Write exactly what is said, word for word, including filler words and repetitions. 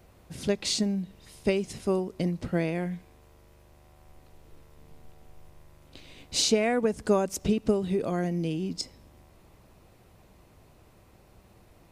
affliction, faithful in prayer. Share with God's people who are in need.